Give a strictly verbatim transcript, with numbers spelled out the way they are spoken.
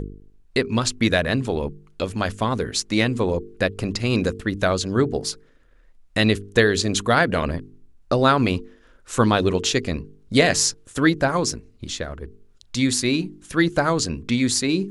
It must be that envelope of my father's, the envelope that contained the three thousand rubles. And if there's inscribed on it, allow me, for my little chicken. Yes, three thousand, he shouted. Do you see? Three thousand, do you see?